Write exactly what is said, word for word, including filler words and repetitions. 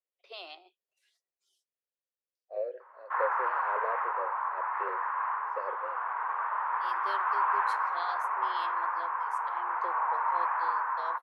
हैं। और कैसे हैं हालात इधर आपके शहर में? इधर तो कुछ खास नहीं है, मतलब इस टाइम तो बहुत